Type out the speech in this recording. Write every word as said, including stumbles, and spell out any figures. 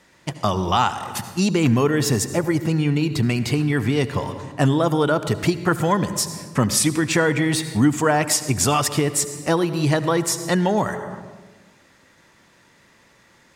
Alive. eBay Motors has everything you need to maintain your vehicle and level it up to peak performance. From superchargers, roof racks, exhaust kits, L E D headlights, and more.